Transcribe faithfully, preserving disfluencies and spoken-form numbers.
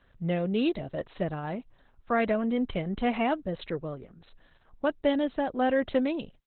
"No need of it," said I, "for I don't intend to have Mister Williams. What then is that letter to me?